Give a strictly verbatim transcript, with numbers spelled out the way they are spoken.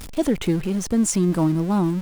Hitherto he has been seen going alone,